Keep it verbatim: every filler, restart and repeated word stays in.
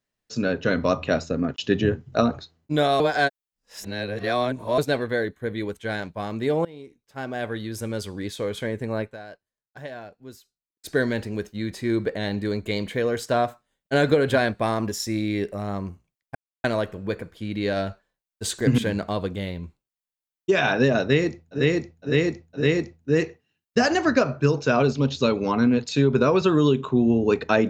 listen to Giant Bobcast that much, did you, Alex? No, I, I was never very privy with Giant Bomb. The only time I ever used them as a resource or anything like that, I uh, was experimenting with YouTube and doing game trailer stuff, and I'd go to Giant Bomb to see um, kind of like the Wikipedia description of a game. Yeah, yeah, they, they, they, they, they. That never got built out as much as I wanted it to, but that was a really cool like idea.